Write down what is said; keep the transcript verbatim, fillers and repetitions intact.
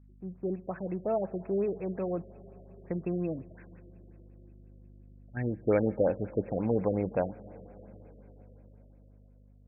y que el pajarito hace que el robot sentimiento. Ay, qué bonita, se escucha muy bonita.